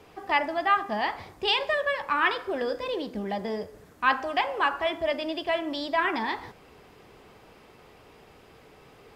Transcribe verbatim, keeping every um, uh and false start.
கருதுவதாக தேர்தல்கள் ஆணைக்குழு தெரிவித்துள்ளது. அத்துடன் மக்கள் பிரதிநிதிகள் மீதான